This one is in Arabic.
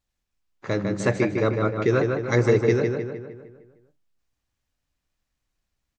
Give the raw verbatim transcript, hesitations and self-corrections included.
كان ساكن جنبك كده، حاجة زي كده.